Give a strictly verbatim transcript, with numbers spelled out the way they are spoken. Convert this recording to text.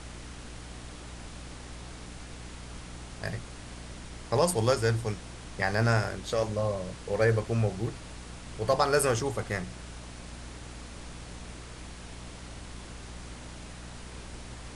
يعني خلاص والله زي الفل. يعني انا ان شاء الله قريب اكون موجود، وطبعا لازم اشوفك يعني.